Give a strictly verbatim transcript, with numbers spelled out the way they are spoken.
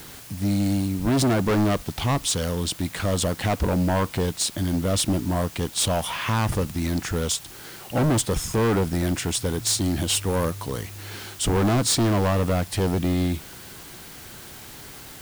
The reason I bring up the top sale is because our capital markets and investment market saw half of the interest, almost a third of the interest that it's seen historically. So we're not seeing a lot of activity